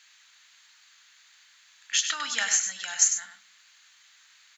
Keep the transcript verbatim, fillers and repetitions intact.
Что ясно, ясно?